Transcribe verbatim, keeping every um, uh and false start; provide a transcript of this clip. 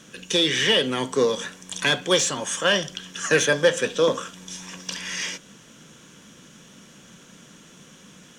Qu'est gêne encore? Un poisson frais n'a jamais fait tort.